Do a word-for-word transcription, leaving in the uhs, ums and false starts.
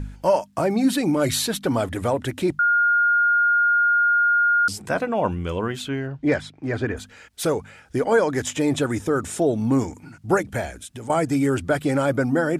Oh, I'm using my system I've developed to keep... Is that an armillary sphere? Yes, yes it is. So, the oil gets changed every third full moon. Brake pads divide the years Becky and I have been married